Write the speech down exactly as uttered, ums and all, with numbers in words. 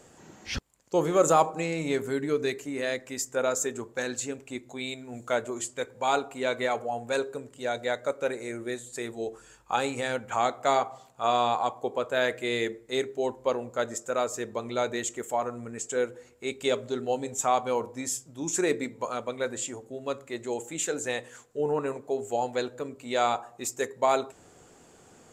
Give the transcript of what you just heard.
तो व्यूअर्स, आपने ये वीडियो देखी है किस तरह से जो बेल्जियम की क्वीन, उनका जो इस्तकबाल किया गया, वार्म वेलकम किया गया। कतर एयरवेज से वो आई हैं ढाका। आपको पता है कि एयरपोर्ट पर उनका जिस तरह से बांग्लादेश के फॉरेन मिनिस्टर ए के अब्दुल मोमिन साहब हैं और दूसरे भी बांग्लादेशी हुकूमत के जो ऑफिशल्स हैं, उन्होंने उनको वार्म वेलकम किया, इस्तकबाल